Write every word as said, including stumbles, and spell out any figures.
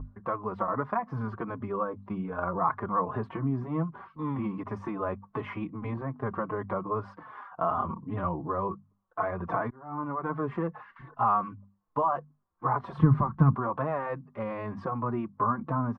Douglas artifact is just going to be like the uh, Rock and Roll History Museum. Mm. You get to see like the sheet music that Frederick Douglass, um, you know, wrote Eye of the Tiger on or whatever the shit. Um, but Rochester fucked up real bad, and somebody burnt down his